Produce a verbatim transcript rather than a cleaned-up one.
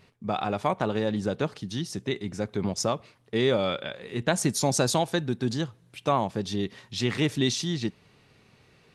Bah, à la fin, tu as le réalisateur qui dit c'était exactement ça. Et euh, et tu as cette sensation en fait de te dire putain, en fait, j'ai j'ai réfléchi, j'ai